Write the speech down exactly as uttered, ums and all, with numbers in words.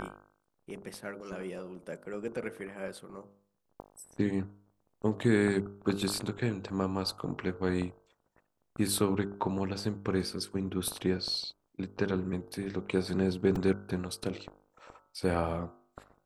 y empezar con la vida adulta. Creo que te refieres a eso, ¿no? Sí, aunque pues yo siento que hay un tema más complejo ahí y es sobre cómo las empresas o industrias literalmente lo que hacen es venderte nostalgia. O sea,